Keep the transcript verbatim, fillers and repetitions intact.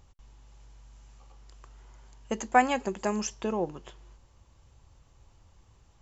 это понятно потому что ты робот